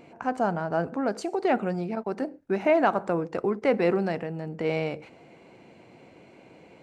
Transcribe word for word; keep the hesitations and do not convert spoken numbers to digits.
하잖아. 난 몰라. 친구들이랑 그런 얘기 하거든? 왜 해외 나갔다 올 때, 올 때 메로나 이랬는데,